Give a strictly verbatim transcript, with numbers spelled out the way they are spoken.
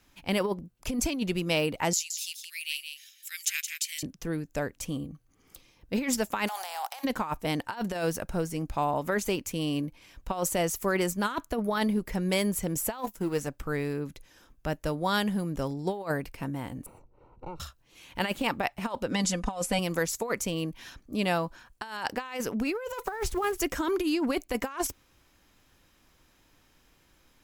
And it will continue to be made as you keep reading from chapter ten through thirteen. But here's the final nail in the coffin of those opposing Paul. Verse eighteen, Paul says, "For it is not the one who commends himself who is approved, but the one whom the Lord commends." Ugh. And I can't but help but mention Paul saying in verse fourteen, you know, uh, guys, we were the first ones to come to you with the gospel.